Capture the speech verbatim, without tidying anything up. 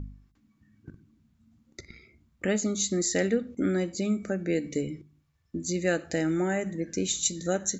Праздничный салют на День Победы. девятое мая две тысячи двадцать